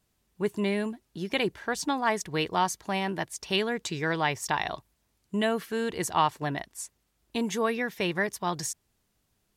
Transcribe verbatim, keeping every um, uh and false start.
With Noom, you get a personalized weight loss plan that's tailored to your lifestyle. No food is off limits. Enjoy your favorites while dis-